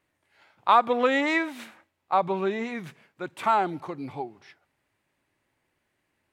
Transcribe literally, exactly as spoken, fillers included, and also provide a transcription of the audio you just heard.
I believe, I believe that time couldn't hold you.